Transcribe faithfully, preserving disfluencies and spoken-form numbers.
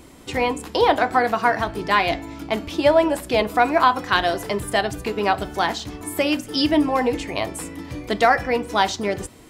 nutrients and are part of a heart-healthy diet. And peeling the skin from your avocados instead of scooping out the flesh saves even more nutrients. The dark green flesh near the